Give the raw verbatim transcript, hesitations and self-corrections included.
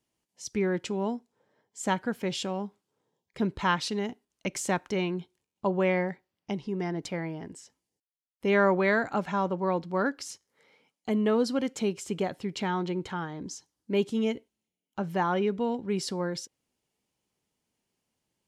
spiritual, sacrificial, compassionate, accepting, aware, and humanitarians. They are aware of how the world works and knows what it takes to get through challenging times, making it a valuable resource.